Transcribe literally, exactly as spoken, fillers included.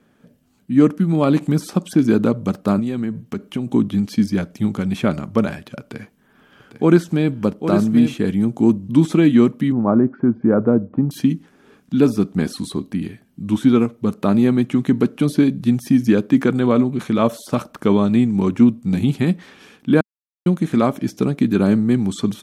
یورپی ممالک میں سب سے زیادہ برطانیہ میں بچوں کو جنسی زیادتیوں کا نشانہ بنایا جاتا ہے، اور اس میں برطانوی شہریوں کو دوسرے یورپی ممالک سے زیادہ جنسی لذت محسوس ہوتی ہے۔ دوسری طرف برطانیہ میں چونکہ بچوں سے جنسی زیادتی کرنے والوں کے خلاف سخت قوانین موجود نہیں ہیں، لہذا بچوں کے خلاف اس طرح کے جرائم میں مسلسل